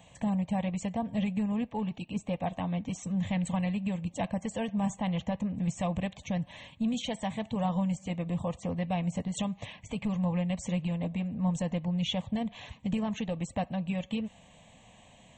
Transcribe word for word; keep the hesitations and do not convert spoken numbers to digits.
განვითარებისა და რეგიონული პოლიტიკის დეპარტამენტის ხელმძღვანელი გიორგი წაქაძე, სწორედ მასთან ერთად ვისაუბრებთ ჩვენ იმის შესახებ, თუ რა ღონისძიებები ხორციელდება იმისათვის, რომ სტიქიურ მოვლენებს რეგიონები მომზადებულნი შეხვდნენ. დილამშვიდობის ბატონო გიორგი.